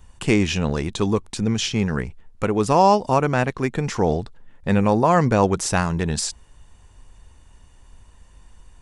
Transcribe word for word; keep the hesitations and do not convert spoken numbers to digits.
occasionally to look to the machinery, but it was all automatically controlled, and an alarm bell would sound in his